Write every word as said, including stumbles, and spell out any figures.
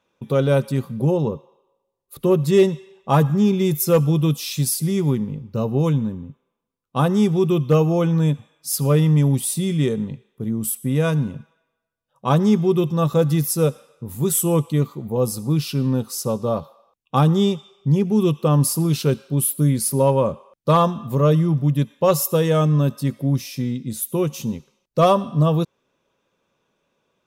утолять их голод. В тот день одни лица будут счастливыми, довольными. Они будут довольны своими усилиями, преуспеянием. Они будут находиться в высоких, возвышенных садах. Они не будут там слышать пустые слова. Там в раю будет постоянно текущий источник. Там на высоких